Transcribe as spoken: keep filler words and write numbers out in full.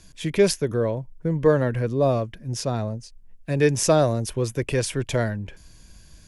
She kissed the girl, whom Bernard had loved, in silence, and in silence was the kiss returned.